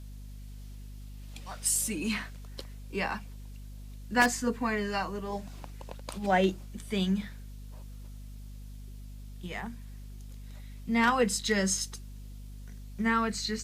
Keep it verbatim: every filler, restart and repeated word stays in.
Let's see. Yeah. That's the point of that little light thing. Yeah. Now it's just, now it's just